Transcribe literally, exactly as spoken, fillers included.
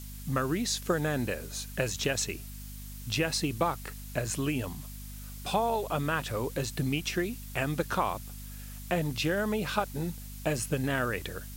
Maurice Fernandez as Jesse, Jesse Buck as Liam, Paul Amato as Dimitri and the cop, and Jeremy Hutton as the narrator.